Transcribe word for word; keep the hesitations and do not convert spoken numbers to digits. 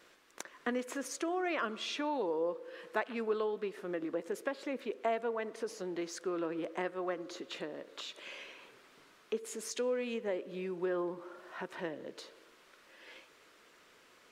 And it's a story I'm sure that you will all be familiar with, especially if you ever went to Sunday school or you ever went to church. It's a story that you will have heard.